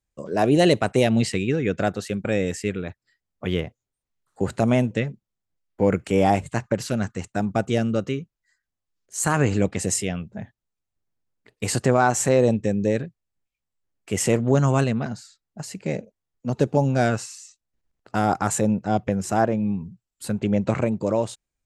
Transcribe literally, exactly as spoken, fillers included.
La vida le patea muy seguido. Yo trato siempre de decirle, oye, justamente porque a estas personas te están pateando a ti, sabes lo que se siente. Eso te va a hacer entender que ser bueno vale más. Así que no te pongas a, a, sen- a pensar en sentimientos rencorosos